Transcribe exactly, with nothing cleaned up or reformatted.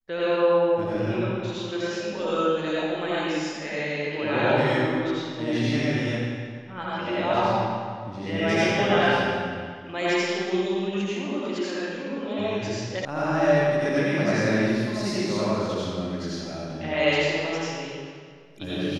Então, como eu estou estudando cinco anos, ele é um pouco mais é, demorado, o curso, então, É tipo, engenharia. ah, que legal. Ele é Engenharia mais demorado. eletromecânica. Mas, tipo, no, no diploma que eu escrevi, mas é, Ah, é, porque também, mas é, aí são seis horas só na universidade, né? é, são quase seis. É